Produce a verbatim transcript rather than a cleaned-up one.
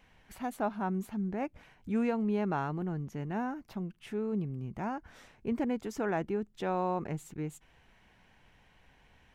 사서함 삼백, 유영미의 마음은 언제나 청춘입니다. 인터넷 주소 라디오 점 에스비에스